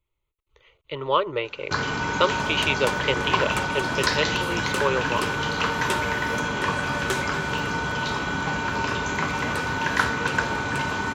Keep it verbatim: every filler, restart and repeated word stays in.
In winemaking, some species of Candida can potentially spoil wines.